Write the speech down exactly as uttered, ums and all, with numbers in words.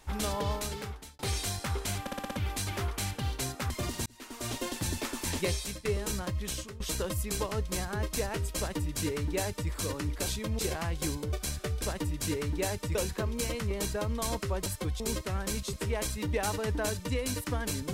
Я тебе напишу, что сегодня опять по тебе я тихонько шмучаю. По тебе я тихо, только мне не дано подскучать. Утомить я тебя в этот день вспоминаю.